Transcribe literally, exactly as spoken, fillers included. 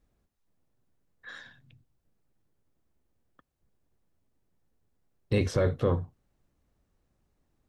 Exacto.